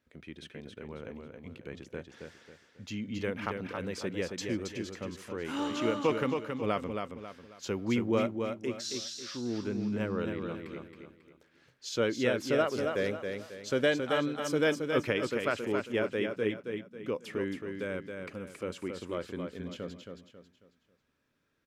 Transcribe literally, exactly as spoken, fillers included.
computer screen that there were any incubators there. Do you, you don't have them? And they said, yeah, two have just come free. She went, book them, we'll have them. So we were extraordinarily lucky. So yeah, so that was the thing. So then, um, so then, okay. So fast forward, yeah, they they they got through their kind of first weeks of life in in Chelsea.